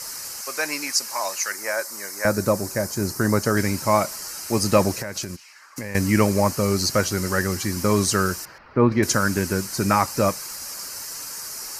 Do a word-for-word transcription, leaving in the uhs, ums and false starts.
But then he needs some polish, right? He had, you know, he had the double catches. Pretty much everything he caught was a double catch, and and you don't want those, especially in the regular season. Those are those get turned into to knocked up